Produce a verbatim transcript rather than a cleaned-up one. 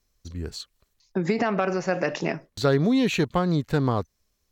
S B S. Witam bardzo serdecznie. Zajmuje się Pani temat